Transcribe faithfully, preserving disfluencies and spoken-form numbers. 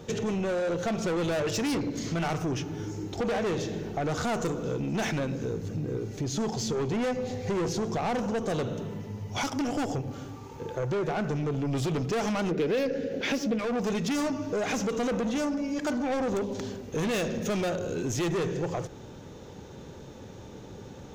تكون خمسة ولا عشرين ما نعرفوش. تقول لي علاش؟ على خاطر نحن في سوق السعودية هي سوق عرض وطلب وحق من حقوقهم. عباد عندهم النزول نتاعهم عندهم كذا حسب العروض اللي تجيهم حسب الطلب اللي تجيهم يقدموا عروضهم. هنا فما زيادات وقعت